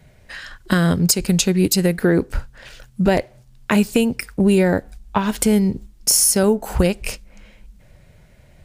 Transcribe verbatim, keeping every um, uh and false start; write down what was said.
um, to contribute to the group. But I think we are often so quick